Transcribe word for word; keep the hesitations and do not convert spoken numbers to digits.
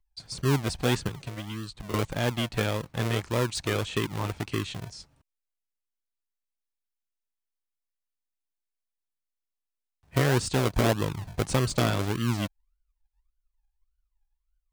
Smooth displacement can be used to both add detail and make large-scale shape modifications. Hair is still a problem, but some styles are easy.